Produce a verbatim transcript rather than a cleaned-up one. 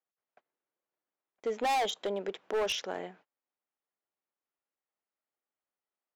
Ты знаешь что-нибудь пошлое?